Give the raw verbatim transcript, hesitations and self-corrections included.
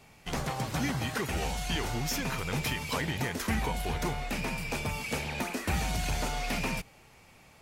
印尼各国有无限可能品牌理念推广活动。